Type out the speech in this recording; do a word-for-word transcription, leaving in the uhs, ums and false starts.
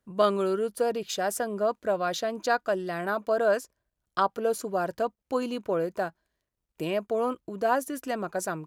बंगळुरूचो रिक्षा संघ प्रवाशांच्या कल्याणापरस आपलो सुवार्थ पयलीं पळयता तें पळोवन उदास दिसलें म्हाका सामकें.